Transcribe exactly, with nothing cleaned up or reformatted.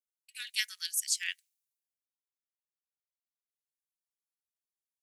Gölge adaları seçerdim.